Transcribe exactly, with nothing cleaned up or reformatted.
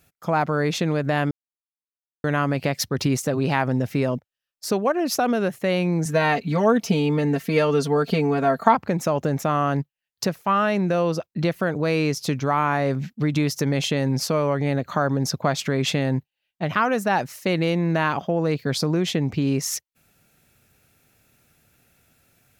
collaboration with them, agronomic expertise that we have in the field. So what are some of the things that your team in the field is working with our crop consultants on to find those different ways to drive reduced emissions, soil organic carbon sequestration, and how does that fit in that whole acre solution piece?